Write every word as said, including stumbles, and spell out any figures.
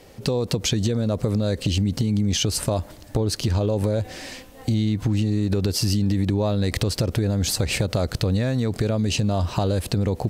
To, to przejdziemy na pewno jakieś meetingi, mistrzostwa Polski halowe i później do decyzji indywidualnej, kto startuje na mistrzostwach świata, a kto nie. Nie upieramy się na halę w tym roku.